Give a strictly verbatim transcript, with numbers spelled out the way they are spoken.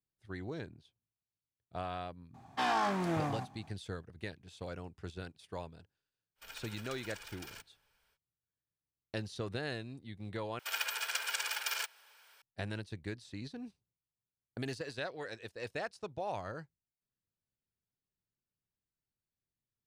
three wins. Um, but let's be conservative again, just so I don't present straw men. So you know you got two wins. And so then you can go on, and then it's a good season? I mean, is, is that where, if, if that's the bar,